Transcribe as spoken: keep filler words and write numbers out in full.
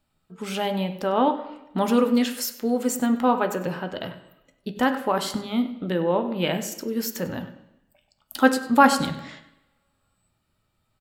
Zaburzenie to może również współwystępować z A D H D. I tak właśnie było, jest u Justyny. Choć właśnie,